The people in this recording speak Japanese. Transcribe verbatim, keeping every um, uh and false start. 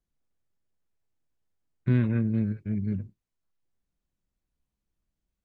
うんうんうんうんうん。